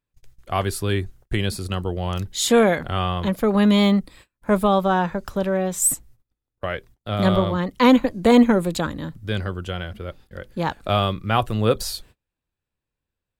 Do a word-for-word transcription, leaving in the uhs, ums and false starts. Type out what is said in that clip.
obviously, penis is number one. Sure. Um, and for women, her vulva, her clitoris. Right. Um, number one. And her, then her vagina. Then her vagina after that. Right. Yeah. Um, mouth and lips.